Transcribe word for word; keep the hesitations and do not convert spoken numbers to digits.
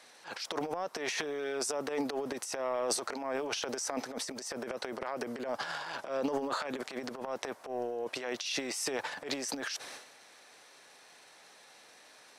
Штурмувати за день доводиться, зокрема, лише десантникам сімдесят дев'ятої бригади біля Новомихайлівки відбивати по п'ять-шість різних штурмів.